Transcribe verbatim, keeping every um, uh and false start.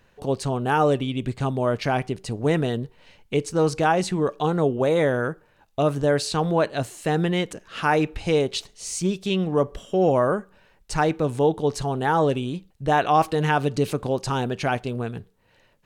tonality to become more attractive to women. It's those guys who are unaware of their somewhat effeminate, high-pitched, seeking rapport type of vocal tonality that often have a difficult time attracting women.